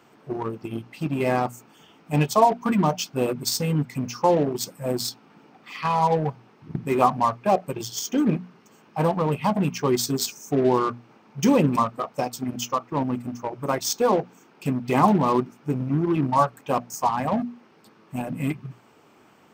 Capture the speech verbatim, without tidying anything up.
or the P D F, and it's all pretty much the, the same controls as how they got marked up. But as a student, I don't really have any choices for doing markup. That's an instructor-only control, but I still can download the newly marked up file, and it